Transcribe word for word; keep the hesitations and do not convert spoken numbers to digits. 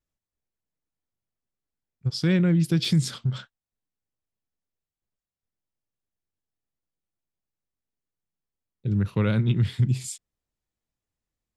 No sé, no he visto Chainsaw Man. El mejor anime, dice.